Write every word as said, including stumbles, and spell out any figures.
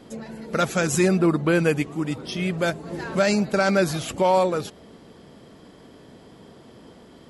para a Fazenda Urbana de Curitiba, vai entrar nas escolas.